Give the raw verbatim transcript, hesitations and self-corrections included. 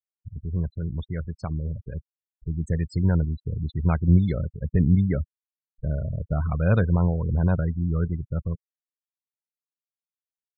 Det hænger sådan måske også lidt sammen med, at, at det vil tage lidt senere, når vi skal, hvis vi snakker nier, at, at den nier, der, der har været der i så mange år, jamen han er der ikke i øjeblikket derfor.